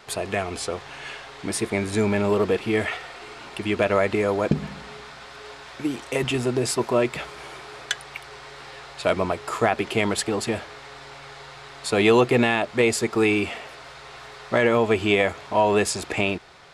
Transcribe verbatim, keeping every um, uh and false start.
upside down. So let me see if I can zoom in a little bit here, give you a better idea of what the edges of this look like. Sorry about my crappy camera skills here. So you're looking at basically right over here, all this is paint.